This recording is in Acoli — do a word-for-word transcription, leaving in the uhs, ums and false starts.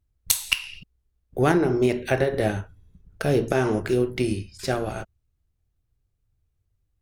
Gwana mit adada ka ibangogi oti cawa.